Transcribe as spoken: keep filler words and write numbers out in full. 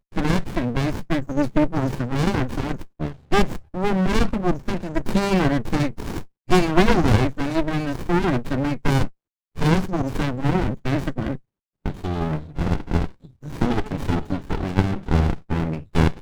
connection basically for these people to survive. So it's, it's remarkable to think of the time that it takes in real life and even in the story to make that possible to save lives, basically.